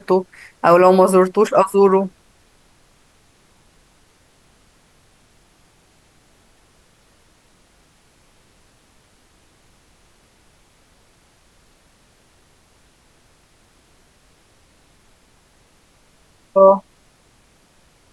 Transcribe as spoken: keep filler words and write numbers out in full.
او لو ما زرتوش ازوره. اه.